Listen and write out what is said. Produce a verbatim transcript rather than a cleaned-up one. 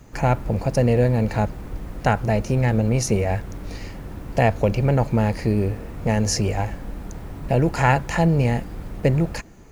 ครับผมเข้าใจในเรื่องนั้นครับตราบใดที่งานมันไม่เสียแต่ผลที่มันออกมาคืองานเสียแล้วลูกค้าท่านเนี้ยเป็นลูกค้า